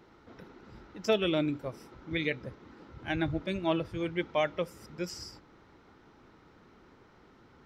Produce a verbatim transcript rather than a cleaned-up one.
It's all a learning curve. We'll get there. And I'm hoping all of you will be part of this